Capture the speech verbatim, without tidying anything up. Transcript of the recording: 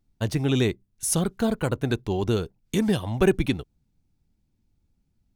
രാജ്യങ്ങളിലെ സർക്കാർ കടത്തിന്റെ തോത് എന്നെ അമ്പരപ്പിക്കുന്നു.